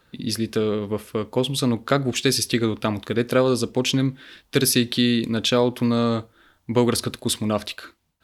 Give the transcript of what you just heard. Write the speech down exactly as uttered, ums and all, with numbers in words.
излита в космоса, но как въобще се стига до там? Откъде трябва да започнем, търсейки началото на българската космонавтика?